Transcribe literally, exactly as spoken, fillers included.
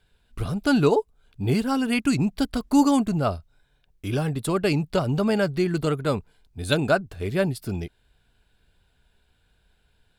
ప్రాంతంలో నేరాల రేటు ఇంత తక్కువగా ఉంటుందా? ఇలాంటి చోట ఇంత అందమైన అద్దె ఇల్లు దొరకటం నిజంగా ధైర్యాన్నిస్తుంది.